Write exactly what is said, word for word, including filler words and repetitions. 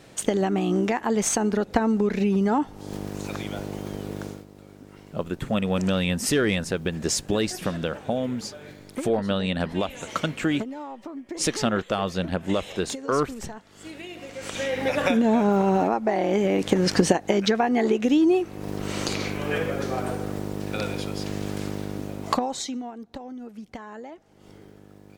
Stella Menga, Alessandro Tamburrino. Of the twenty-one million Syrians have been displaced from their homes. four million have left the country. six hundred thousand have left this earth. No, vabbè, chiedo scusa. Eh, Giovanni Allegrini. Cosimo Antonio Vitale.